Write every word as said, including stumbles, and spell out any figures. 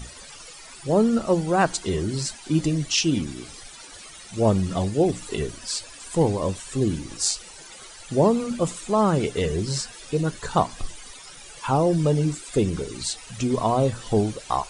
One a rat is, eating cheese. One a wolf is, full of fleas. One a fly is, in a cup. How many fingers do I hold up?